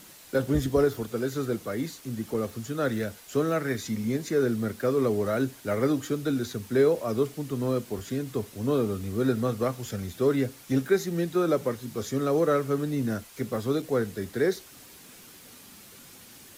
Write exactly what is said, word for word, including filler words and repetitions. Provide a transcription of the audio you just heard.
Las principales fortalezas del país, indicó la funcionaria, son la resiliencia del mercado laboral, la reducción del desempleo a dos punto nueve por ciento, uno de los niveles más bajos en la historia, y el crecimiento de la participación laboral femenina, que pasó de cuarenta y tres